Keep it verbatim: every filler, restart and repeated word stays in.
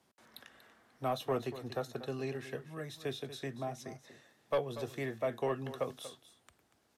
Nosworthy contested the leadership race to succeed Massey, but was defeated by Gordon Coates.